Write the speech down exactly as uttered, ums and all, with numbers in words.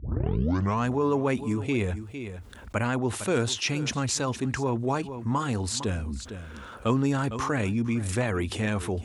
I will await you here, but I will first change myself into a white milestone. Only I pray you be very careful.